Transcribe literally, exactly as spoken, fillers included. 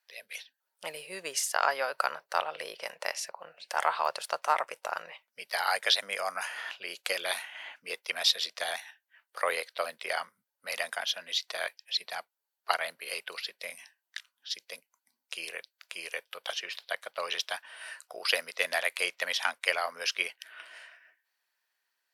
tien piiriin. Eli hyvissä ajoin kannattaa olla liikenteessä, kun sitä rahoitusta tarvitaan. Niin. Mitä aikaisemmin on liikkeellä miettimässä sitä projektointia meidän kanssa, niin sitä, sitä parempi ei tule sitten, sitten kiire, kiire tuota syystä tai toisesta. Kun useimmiten näillä kehittämishankkeilla on myöskin